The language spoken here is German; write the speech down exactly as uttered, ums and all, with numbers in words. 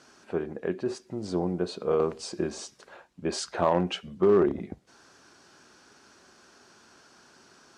Für den ältesten Sohn des Earls ist Viscount Bury.